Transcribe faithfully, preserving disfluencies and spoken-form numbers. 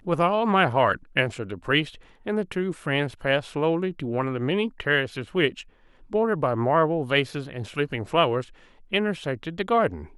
"With all my heart," answered the priest, and the two friends passed slowly to one of the many terraces which, bordered by marble vases and sleeping flowers, intersected the garden.